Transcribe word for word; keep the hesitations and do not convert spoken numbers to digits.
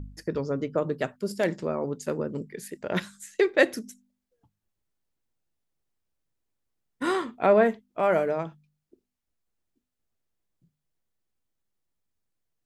que dans un décor de carte postale, toi, en Haute-Savoie, donc c'est pas, c'est pas tout. Ah ouais? Oh là là.